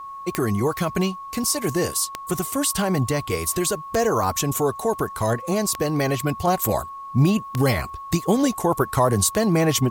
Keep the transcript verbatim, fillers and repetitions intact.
Maker in your company? Consider this. For the first time in decades, there's a better option for a corporate card and spend management platform. Meet Ramp, the only corporate card and spend management